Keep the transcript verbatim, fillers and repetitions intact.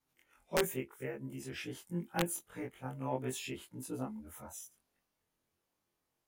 Häufig werden diese Schichten als Präplanorbis-Schichten zusammengefasst.